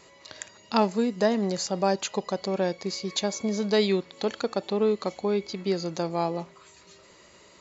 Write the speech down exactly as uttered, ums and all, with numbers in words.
А вы дай мне собачку, которая ты сейчас не задают, только которую какое тебе задавала.